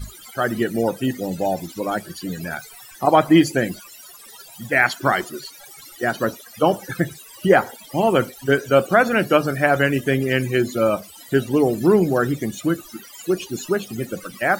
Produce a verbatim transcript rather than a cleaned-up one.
try to get more people involved is what I can see in that. How about these things? Gas prices. Gas prices. Don't, yeah. Oh, the, the, the president doesn't have anything in his uh, his little room where he can switch switch the switch to get the gas